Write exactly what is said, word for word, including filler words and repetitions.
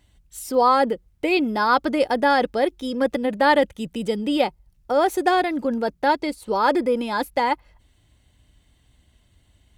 सोआद ते नाप दे अधार पर कीमत निर्धारत कीती जंदी ऐ। असधारण गुणवत्ता ते सोआद देने आस्तै